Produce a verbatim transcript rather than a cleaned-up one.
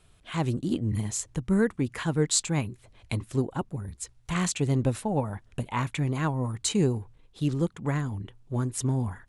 Having eaten this, the bird recovered strength and flew upwards faster than before, but after an hour or two, he looked round once more.